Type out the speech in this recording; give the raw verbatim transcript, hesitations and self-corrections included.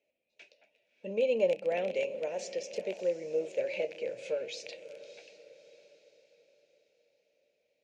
When meeting in a grounding, Rastas typically remove their headgear first.